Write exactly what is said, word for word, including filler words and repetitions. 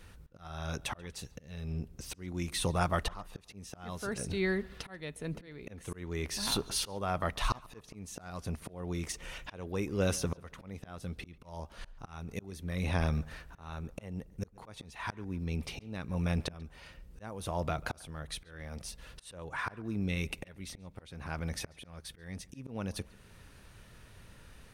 uh, targets in three weeks. Sold out of our top fifteen styles. Your first in, year targets in three weeks. In three weeks. Wow. So, sold out of our top fifteen styles in four weeks. Had a wait list of over twenty thousand people. Um, it was mayhem. Um, and the question is, how do we maintain that momentum? That was all about customer experience. So how do we make every single person have an exceptional experience, even when it's a